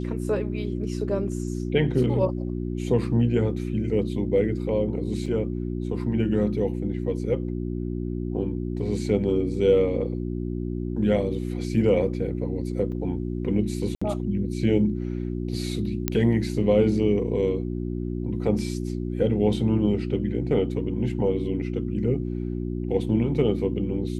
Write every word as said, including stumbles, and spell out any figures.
Ich kann es da irgendwie nicht so ganz Ich denke, zuordnen. Social Media hat viel dazu beigetragen. Also es ist ja, Social Media gehört ja auch, finde ich, WhatsApp. Und das ist ja eine sehr, ja, also fast jeder hat ja einfach WhatsApp und benutzt das, um zu Ja, kommunizieren. Das ist so die gängigste Weise. Äh, und du kannst, ja, du brauchst ja nur eine stabile Internetverbindung, nicht mal so eine stabile. Du brauchst nur eine Internetverbindung. Es